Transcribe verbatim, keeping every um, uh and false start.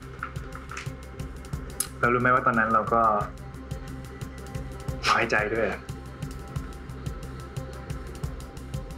เรารู้ไหมว่าตอนนั้นเราก็น้อยใจด้วย